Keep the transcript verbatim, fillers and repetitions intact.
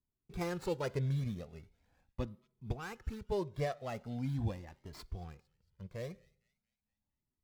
canceled like immediately. But black people get like leeway at this point, okay?